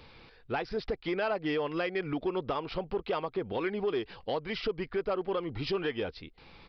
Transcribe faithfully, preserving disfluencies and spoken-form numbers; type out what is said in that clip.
লাইসেন্সটা কেনার আগে অনলাইনের লুকোনো দাম সম্পর্কে আমাকে বলেনি বলে অদৃশ্য বিক্রেতার উপর আমি ভীষণ রেগে আছি।